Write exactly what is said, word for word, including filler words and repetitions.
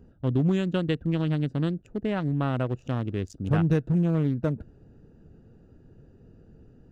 어, 노무현 전 대통령을 향해서는 초대 악마라고 주장하기도 했습니다. 전 대통령을 일단